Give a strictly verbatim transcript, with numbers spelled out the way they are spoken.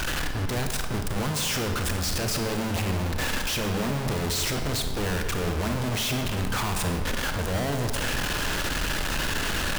Death, with one stroke of his desolating hand, shall one day strip us bare to a winding sheet and coffin of all the